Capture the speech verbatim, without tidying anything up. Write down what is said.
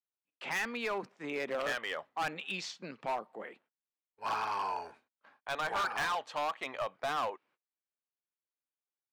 Cameo Theater Cameo. on Easton Parkway. Wow. And I wow. heard Al talking about